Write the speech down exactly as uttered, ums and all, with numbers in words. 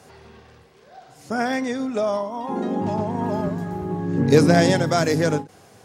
Thank you, Lord. Is there anybody here today?